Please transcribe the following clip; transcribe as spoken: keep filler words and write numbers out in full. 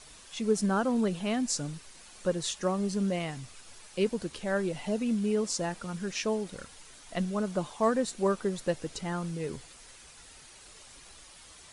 She was not only handsome, but as strong as a man, able to carry a heavy meal sack on her shoulder, and one of the hardest workers that the town knew.